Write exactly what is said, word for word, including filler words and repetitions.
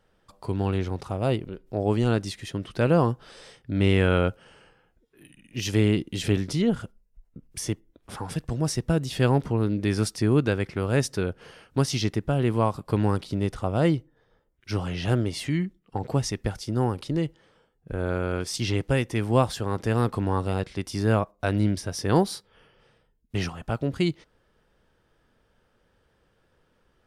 comment les gens travaillent. On revient à la discussion de tout à l'heure, hein, mais euh, je vais, je vais le dire, c'est, enfin, en fait, pour moi, c'est pas différent pour des ostéodes avec le reste. Moi, si j'étais pas allé voir comment un kiné travaille, j'aurais jamais su en quoi c'est pertinent un kiné. Euh, si j'avais pas été voir sur un terrain comment un réathlétiseur anime sa séance, mais j'aurais pas compris.